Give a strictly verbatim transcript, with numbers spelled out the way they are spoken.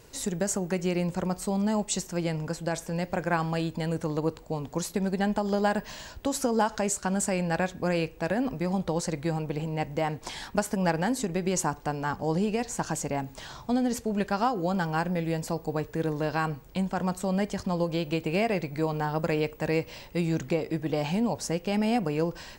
Сүрбе сылгадери информационное общество ен государственная программа итнен ытылдыбыт конкурс төмігінен таллылар тусыла қайысқаны сайынларар проекттарын беғон тоғыз регион білігінлерді. Бастыңларынан сүрбе бес аттанна, ол егер сақасыре. Онын республикаға он аңар миллион сол кобайттырылыға. Информационный технология гетігер регионнағы проекттары үйірге үбіләхін опсай кәмейе бұйыл